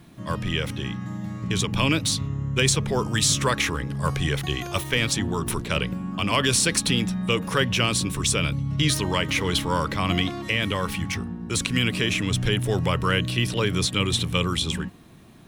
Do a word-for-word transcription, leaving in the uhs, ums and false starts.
R P F D. His opponents? They support restructuring R P F D, a fancy word for cutting. On August sixteenth, vote Craig Johnson for Senate. He's the right choice for our economy and our future. This communication was paid for by Brad Keithley. This notice to voters is required.